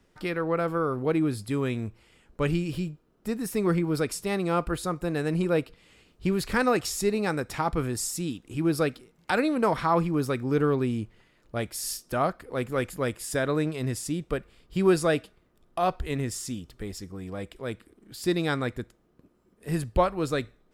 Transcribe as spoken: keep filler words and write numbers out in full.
it or whatever, or what he was doing, but he, he did this thing where he was like standing up or something. And then he like, he was kind of like sitting on the top of his seat. He was like, I don't even know how he was like literally like stuck, like, like, like settling in his seat, but he was like up in his seat, basically, like, like sitting on like the, his butt was like